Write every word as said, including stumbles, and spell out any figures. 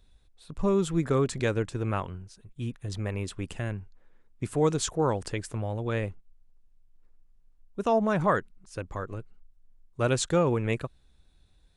Suppose we go together to the mountains and eat as many as we can, before the squirrel takes them all away." "With all my heart," said Partlet. "Let us go and make a